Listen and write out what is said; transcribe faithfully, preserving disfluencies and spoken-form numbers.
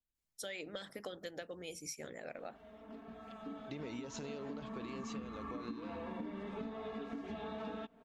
Soy más que contenta con mi decisión, la verdad. Dime, ¿y has tenido alguna experiencia en la cual